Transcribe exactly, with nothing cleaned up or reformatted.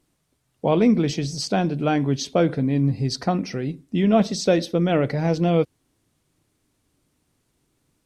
While English is the standard language spoken in his country, the United States of America has no